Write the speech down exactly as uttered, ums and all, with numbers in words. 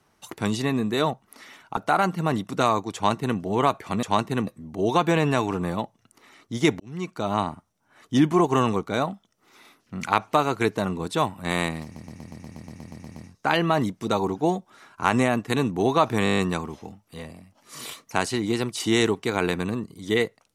확 변신했는데요. 아, 딸한테만 이쁘다 하고 저한테는 뭐라 변해, 저한테는 뭐가 변했냐고 그러네요. 이게 뭡니까? 일부러 그러는 걸까요? 음, 아빠가 그랬다는 거죠. 에... 딸만 이쁘다 그러고 아내한테는 뭐가 변했냐고 그러고. 예. 사실 이게 좀 지혜롭게 가려면은 이게